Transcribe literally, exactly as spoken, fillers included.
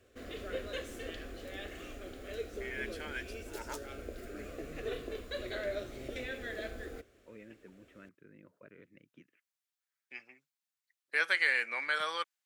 Obviamente es mucho más entretenido jugar el Snake Eater. Uh-huh. Fíjate que no me he dado